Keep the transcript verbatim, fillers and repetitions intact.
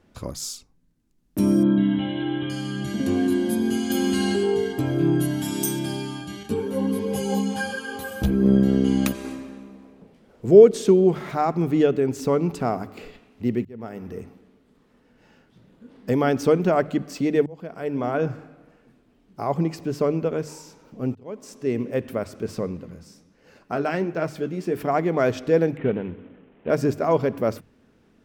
خاص. Wozu haben wir den Sonntag, liebe Gemeinde? Ich meine, Sonntag gibt es jede Woche einmal, auch nichts Besonderes und trotzdem etwas Besonderes. Allein, dass wir diese Frage mal stellen können, das ist auch etwas.